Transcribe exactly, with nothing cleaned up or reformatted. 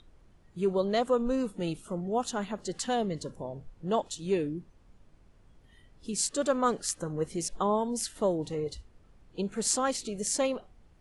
You will never move me from what I have determined upon, not you." He stood amongst them with his arms folded, in precisely the same